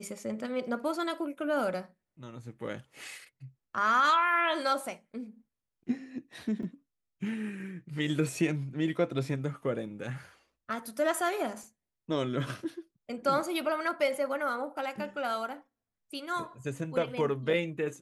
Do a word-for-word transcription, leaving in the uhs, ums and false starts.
sesenta mil. ¿No puedo usar una calculadora? No, no se puede. Ah, no sé. Mil doscientos, mil cuatrocientos cuarenta. Ah, ¿tú te la sabías? No, lo. Entonces yo por lo menos pensé, bueno, vamos a buscar la calculadora. Si no, pura sesenta por invención. veinte es